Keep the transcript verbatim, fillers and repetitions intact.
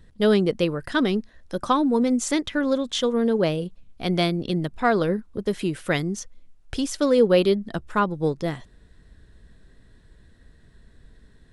Knowing that they were coming, the calm woman sent her little children away, and then, in the parlor, with a few friends, peacefully awaited a probable death.